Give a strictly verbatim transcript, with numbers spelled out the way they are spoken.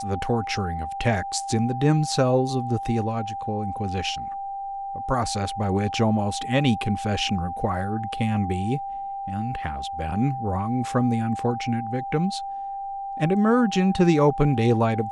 the torturing of texts in the dim cells of the Theological Inquisition, a process by which almost any confession required can be, and has been, wrung from the unfortunate victims, and emerge into the open daylight of